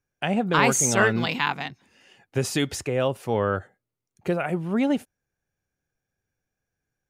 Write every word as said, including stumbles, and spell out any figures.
I have been working on... I certainly on haven't. The soup scale for... Because I really...